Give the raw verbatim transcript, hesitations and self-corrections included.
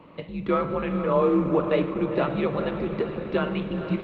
And you don't want to know what they could have done. You don't want them to have done anything different.